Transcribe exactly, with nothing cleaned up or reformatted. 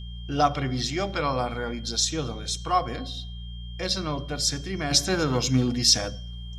La previsió per a la realització de les proves és en el tercer trimestre de dos mil disset.